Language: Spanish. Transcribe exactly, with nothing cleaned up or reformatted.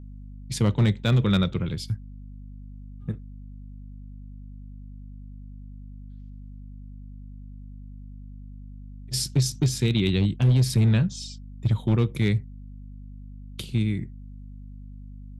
y se va conectando con la naturaleza. Es, es, es seria y hay, hay escenas, te lo juro que, que